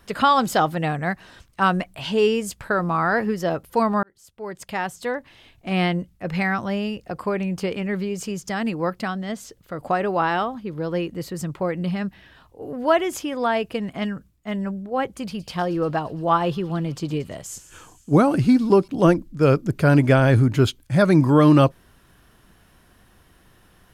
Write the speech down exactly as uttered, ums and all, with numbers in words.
to call himself an owner. Um, Hayes Permar, who's a former sportscaster, and apparently, according to interviews he's done, he worked on this for quite a while. He really, this was important to him. What is he like, and and and what did he tell you about why he wanted to do this? Well, he looked like the the kind of guy who, just having grown up